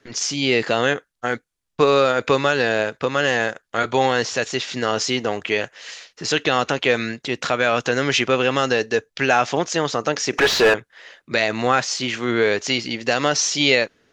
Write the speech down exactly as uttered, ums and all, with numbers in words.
Si, euh, quand même, un pas, un pas mal, euh, pas mal euh, un bon incitatif financier. Donc, euh, c'est sûr qu'en tant que, euh, que travailleur autonome, j'ai pas vraiment de, de plafond. Tu sais, on s'entend que c'est plus, euh, ben moi, si je veux, euh, tu sais, évidemment, si, euh,